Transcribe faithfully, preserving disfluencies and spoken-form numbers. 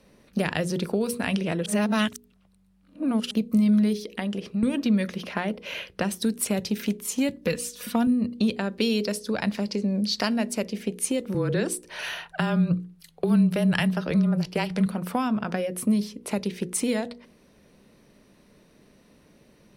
Ja, also die Großen eigentlich alle selber. Es gibt nämlich eigentlich nur die Möglichkeit, dass du zertifiziert bist von I A B, dass du einfach diesem Standard zertifiziert wurdest. Ähm, und wenn einfach irgendjemand sagt, ja, ich bin konform, aber jetzt nicht zertifiziert,